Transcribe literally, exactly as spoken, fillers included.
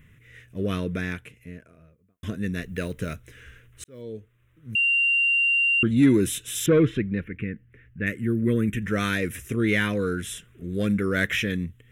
a while back, uh, hunting in that delta. So for you is so significant that you're willing to drive three hours one direction